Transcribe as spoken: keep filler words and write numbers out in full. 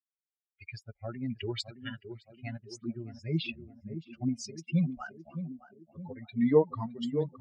Because the party endorsed the, endorsed the cannabis legalization in the twenty sixteen platform, according to New York Congresswoman